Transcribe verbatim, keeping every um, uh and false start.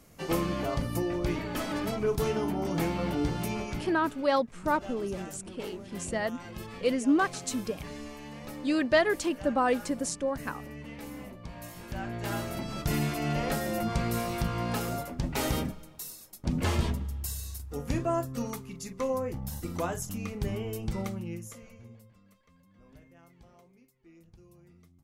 Cannot wail properly in this cave, he said. It is much too damp. You had better take the body to the storehouse.